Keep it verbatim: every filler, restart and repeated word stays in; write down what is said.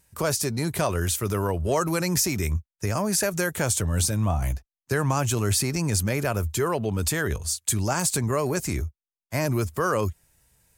Requested new colors for their award-winning seating, they always have their customers in mind. Their modular seating is made out of durable materials to last and grow with you. And with Burrow,